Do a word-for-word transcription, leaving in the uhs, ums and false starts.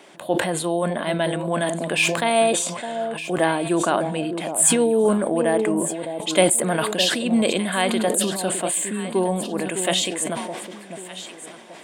pro Person einmal im Monat ein Gespräch oder Yoga und Meditation oder du stellst immer noch geschriebene Inhalte dazu zur Verfügung oder du verschickst noch